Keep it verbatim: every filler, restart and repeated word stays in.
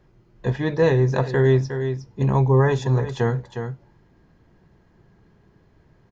A few days after his inauguration lecture,